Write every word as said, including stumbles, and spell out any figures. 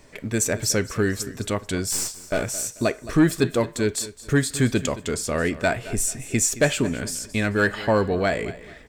this episode proves that the doctor's uh, like proves the doctor t- proves to the doctor sorry that his his specialness in a very horrible way